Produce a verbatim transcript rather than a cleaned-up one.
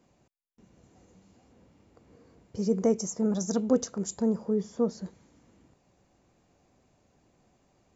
передайте своим разработчикам что они хуесосы